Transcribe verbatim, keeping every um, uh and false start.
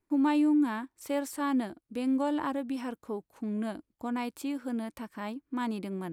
हुमायूँआ शेर शाहनो बेंगल आरो बिहारखौ खुंनो गनायथि होनो थाखाय मानिदोंमोन।